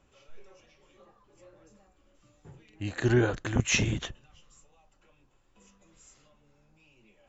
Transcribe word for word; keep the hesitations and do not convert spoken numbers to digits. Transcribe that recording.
икра отключить